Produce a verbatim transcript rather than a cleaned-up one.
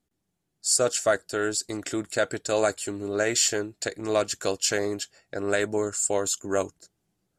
Such factors include capital accumulation, technological change, and labor force growth.